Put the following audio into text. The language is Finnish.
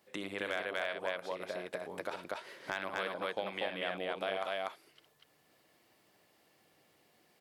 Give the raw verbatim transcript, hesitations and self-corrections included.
pidettiin hirveä puheenvuoro siitä, että kuinka hän on hoitanut hommia ja muuta. Ja